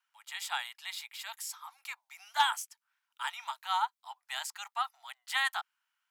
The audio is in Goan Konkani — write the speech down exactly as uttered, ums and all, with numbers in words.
म्हज्या शाळेंतले शिक्षक सामके बिंदास्त आनी म्हाका अभ्यास करपाक मज्जा येता.